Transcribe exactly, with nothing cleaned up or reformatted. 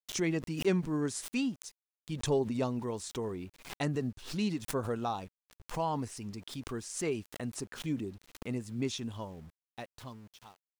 prostrate at the Emperor's feet. He told the young girl's story, and then pleaded for her life, promising to keep her safe and secluded in his mission home at Tung Chau.